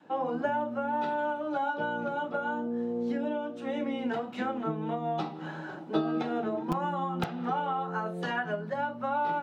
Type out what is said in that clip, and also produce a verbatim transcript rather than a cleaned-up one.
Oh lover, lover, lover, you don't treat me no good no more, no good no more, no more. I said I love her.